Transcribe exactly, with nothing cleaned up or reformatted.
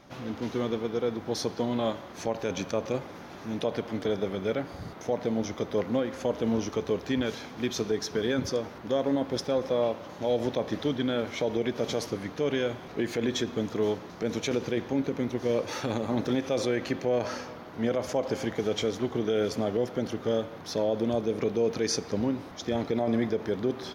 Din punctul meu de vedere, după o săptămână foarte agitată, din toate punctele de vedere, foarte mulți jucători noi, foarte mulți jucători tineri, lipsă de experiență, dar una peste alta au avut atitudine și au dorit această victorie. Îi felicit pentru, pentru cele trei puncte, pentru că am întâlnit azi o echipă. Mi-era foarte frică de acest lucru de Snagov, pentru că s-au adunat de vreo două trei săptămâni. Știam că n-au nimic de pierdut.